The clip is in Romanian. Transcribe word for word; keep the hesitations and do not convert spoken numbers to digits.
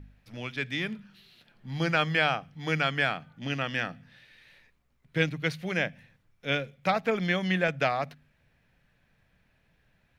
smulge din mâna mea, mâna mea, mâna mea. Pentru că spune, Tatăl meu mi le-a dat